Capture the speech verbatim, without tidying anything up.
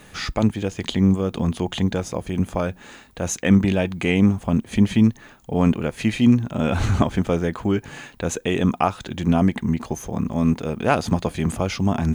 Spannend, wie das hier klingen wird, und so klingt das auf jeden Fall das Ambilight Game von Finfin und oder Fifin, äh, auf jeden Fall sehr cool, das A M acht Dynamic Mikrofon, und äh, ja, es macht auf jeden Fall schon mal einen